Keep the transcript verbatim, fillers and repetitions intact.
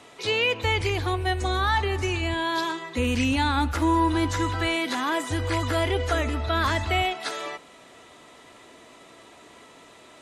जीते जी हमें मार दिया, तेरी आंखों में छुपे राज को गर पढ़ पाते